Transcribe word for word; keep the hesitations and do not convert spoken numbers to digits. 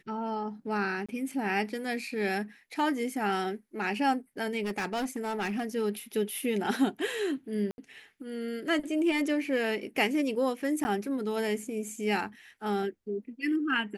哦，哇，听起来真的是超级想马上呃那个打包行囊，马上就去就去呢。嗯嗯，那今天就是感谢你给我分享这么多的信息啊。嗯、有时间的话。